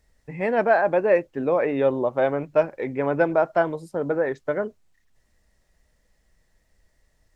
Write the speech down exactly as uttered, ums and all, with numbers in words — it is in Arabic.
هنا بقى بدأت اللي هو ايه، يلا فاهم انت الجمدان بقى بتاع المسلسل بدأ يشتغل.